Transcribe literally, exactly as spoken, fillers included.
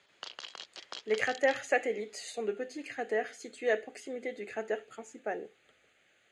Les cratères satellites sont de petits cratères situés à proximité du cratère principal.